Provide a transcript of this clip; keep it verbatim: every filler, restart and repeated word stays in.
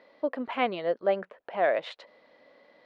faithful companion at length perished.